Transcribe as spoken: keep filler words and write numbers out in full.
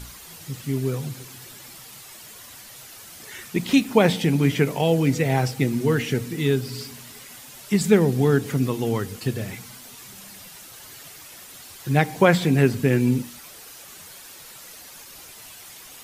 if you will. The key question we should always ask in worship is, is there a word from the Lord today? And that question has been